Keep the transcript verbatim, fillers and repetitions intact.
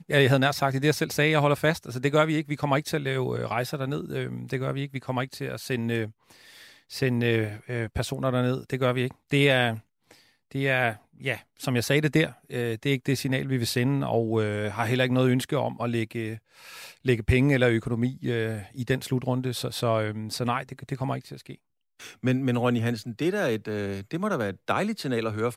Ja, jeg havde nær sagt, det jeg selv sagde, jeg holder fast. Altså, det gør vi ikke. Vi kommer ikke til at lave øh, rejser derned. Øh, det gør vi ikke. Vi kommer ikke til at sende, øh, sende øh, personer derned. Det gør vi ikke. Det er, det er, ja, som jeg sagde det der, øh, det er ikke det signal, vi vil sende, og øh, har heller ikke noget ønske om at lægge, lægge penge eller økonomi øh, i den slutrunde. Så, så, øh, så nej, det, det kommer ikke til at ske. Men, men Ronny Hansen, det, der et, øh, det må da være et dejligt signal at høre